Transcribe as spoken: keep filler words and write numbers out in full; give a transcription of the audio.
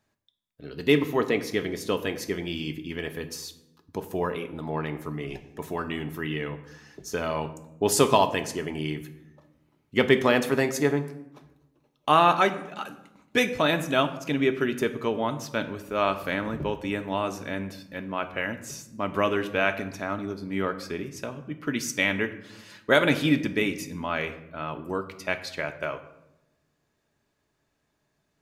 I don't know, the day before Thanksgiving is still Thanksgiving Eve, even if it's before eight in the morning for me, before noon for you. So we'll still call it Thanksgiving Eve. You got big plans for Thanksgiving? Uh, I, I big plans. No, it's going to be a pretty typical one. Spent with uh, family, both the in-laws and and my parents. My brother's back in town. He lives in New York City, so it'll be pretty standard. We're having a heated debate in my uh, work text chat, though.